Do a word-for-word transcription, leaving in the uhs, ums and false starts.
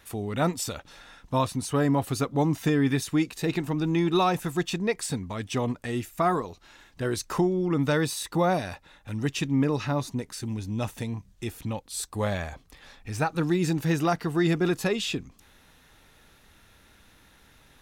Forward answer. Martin Swaim offers up one theory this week taken from the new Life of Richard Nixon by John A. Farrell. There is cool and there is square, and Richard Milhous Nixon was nothing if not square. Is that the reason for his lack of rehabilitation?